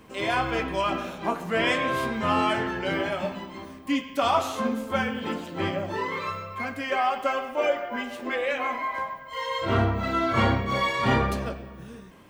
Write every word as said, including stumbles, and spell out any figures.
Er begann, ach welchen Aller, die Taschen völlig leer, kein Theater wollt mich mehr.